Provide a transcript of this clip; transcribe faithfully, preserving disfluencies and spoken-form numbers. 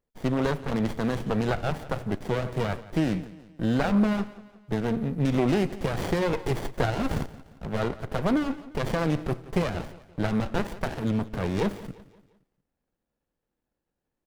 שימו לב, אני משתמש במילה אפתח בצורת העתיד. למה? מילולית, כאשר אפתח, אבל הכוונה, כאשר אני פותח. למה אפתח אל מוקייף?